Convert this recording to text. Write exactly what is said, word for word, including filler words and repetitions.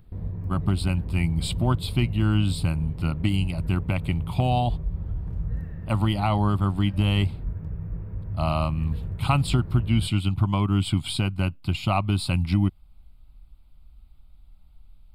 representing sports figures and uh, being at their beck and call every hour of every day. Um, concert producers and promoters who've said that the Shabbos and Jewish